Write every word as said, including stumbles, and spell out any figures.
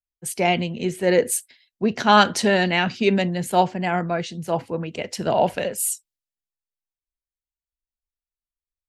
understanding is that it's we can't turn our humanness off and our emotions off when we get to the office.